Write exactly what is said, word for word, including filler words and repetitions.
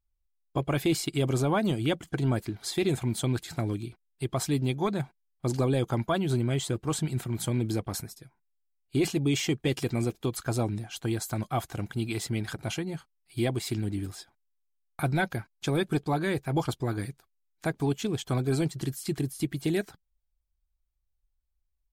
По профессии и образованию я предприниматель в сфере информационных технологий, и последние годы возглавляю компанию, занимающуюся вопросами информационной безопасности. Если бы еще пять лет назад кто-то сказал мне, что я стану автором книги о семейных отношениях, я бы сильно удивился. Однако человек предполагает, а Бог располагает. Так получилось, что на горизонте тридцати-тридцати пяти лет